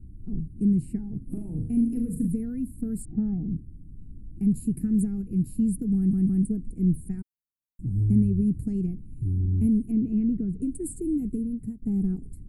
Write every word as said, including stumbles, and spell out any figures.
in the show. Oh. And it was the very first time. And she comes out and she's the one on flipped and fell. Oh. And they replayed it. Mm. And, and Andy goes, interesting that they didn't cut that out.